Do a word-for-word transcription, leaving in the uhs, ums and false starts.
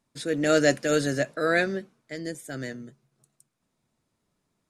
would know that those are the Urim and the Thummim.